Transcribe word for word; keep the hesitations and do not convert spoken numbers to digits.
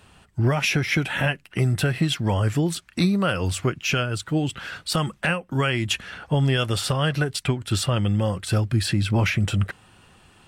Russia should hack into his rival's emails, which uh, has caused some outrage on the other side. Let's talk to Simon Marks, L B C's Washington